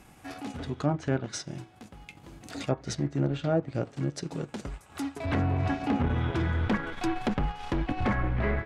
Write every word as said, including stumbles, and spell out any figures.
Du, ganz ehrlich sein. Ich glaube, das mit deiner Scheidung hat dir nicht so gut.